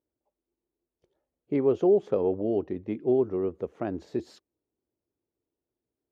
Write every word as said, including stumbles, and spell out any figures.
He was also awarded the Order of the Franciscan